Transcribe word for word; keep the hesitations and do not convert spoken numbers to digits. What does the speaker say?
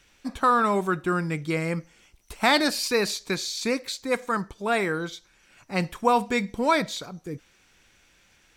turnover during the game, ten assists to six different players, and twelve big points.